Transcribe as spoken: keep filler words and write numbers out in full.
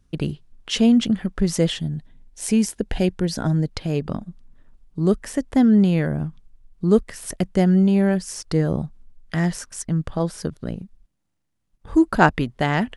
Lady, changing her position, sees the papers on the table, looks at them nearer, looks at them nearer still, asks impulsively, "Who copied that?"